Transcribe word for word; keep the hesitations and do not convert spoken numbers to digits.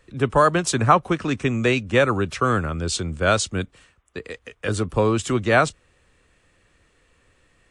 departments, and how quickly can they get a return on this investment as opposed to a gas?